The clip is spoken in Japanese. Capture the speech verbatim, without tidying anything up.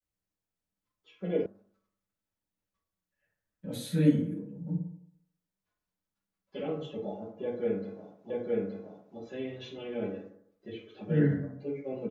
安いよランチとかはっぴゃくえんとかにひゃくえんとか、まあ、せんえんしないぐらいで定食食べれるから、うん、東京は無理。